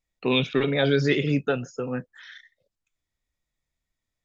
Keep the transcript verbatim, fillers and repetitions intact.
Pelo menos para mim às vezes é irritante também.